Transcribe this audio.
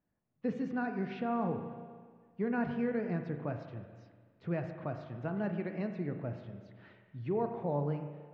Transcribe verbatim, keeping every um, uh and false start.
This is not your show. You're not here to answer questions, to ask questions. I'm not here to answer your questions. You're calling